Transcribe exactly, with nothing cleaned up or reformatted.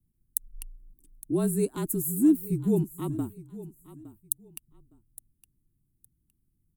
Wɔdze atosodze fi guam aba.